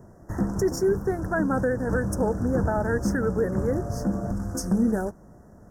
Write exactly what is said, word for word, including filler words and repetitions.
Did you think my mother never told me about our true lineage? Do you know